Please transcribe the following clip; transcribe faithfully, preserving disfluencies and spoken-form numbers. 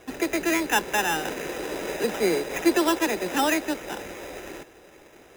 助けてくれんかったらうち突き飛ばされて倒れちゃった。